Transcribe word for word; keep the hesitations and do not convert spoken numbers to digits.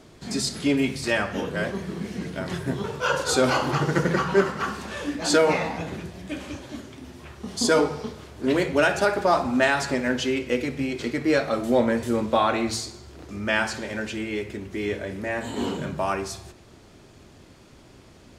Just give me an example, okay? so, so, so when, we, when I talk about masculine energy, it could be it could be a, a woman who embodies masculine energy. It can be a man who embodies